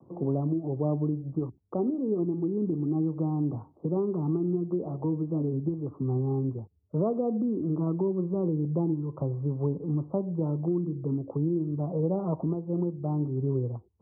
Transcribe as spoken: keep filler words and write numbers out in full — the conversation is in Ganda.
ku bulamu obwa bulijjo. Chameleone muyimbi Munnayuganda era ng'amannya ge ag'obuzaale ye Joseph Mayanja. Ragadi ng'ag'obuzaale ye Daniel Kazibwe, omusajja agundidde mu kuyimba era akumazeemu ebbanga eriwera.